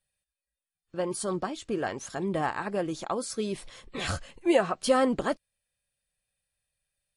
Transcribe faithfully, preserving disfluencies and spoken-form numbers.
Wenn zum Beispiel ein Fremder ärgerlich ausrief, »Ach, ihr habt ja ein Brett«,